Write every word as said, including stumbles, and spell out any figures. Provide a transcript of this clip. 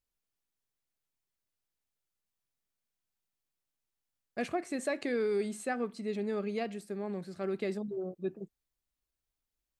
Bah, je crois que c'est ça qu'ils servent au petit déjeuner au Riyad, justement, donc ce sera l'occasion de, de tester.